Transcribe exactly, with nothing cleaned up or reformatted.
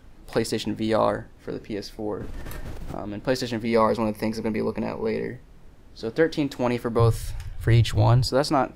PlayStation V R for the P S four. Um, and PlayStation V R is one of the things I'm going to be looking at later. So thirteen twenty for both, for each one. So that's not